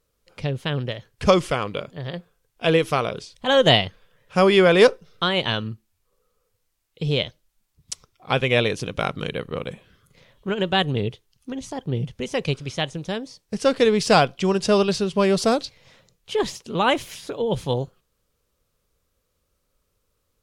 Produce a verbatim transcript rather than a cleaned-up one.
Co-founder. Co-founder. Uh-huh. Elliot Fallows. Hello there. How are you, Elliot? I am here. I think Elliot's in a bad mood, everybody. I'm not in a bad mood. I'm in a sad mood. But it's okay to be sad sometimes. It's okay to be sad. Do you want to tell the listeners why you're sad? Just life's awful.